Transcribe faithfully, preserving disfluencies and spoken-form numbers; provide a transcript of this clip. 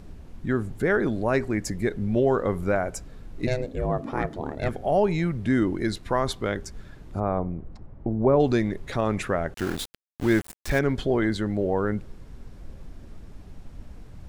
you're very likely to get more of that in your pipeline. If all you do is prospect um, welding contractors with ten employees or more, and